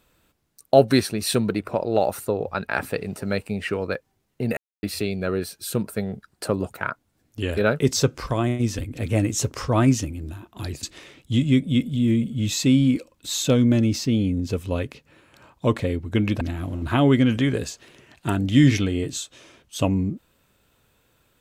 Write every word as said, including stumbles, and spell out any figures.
obviously somebody put a lot of thought and effort into making sure that in every scene there is something to look at. Yeah, you know? It's surprising. Again, it's surprising in that I, you you you you you see so many scenes of like, okay, we're going to do that now, and how are we going to do this? And usually it's some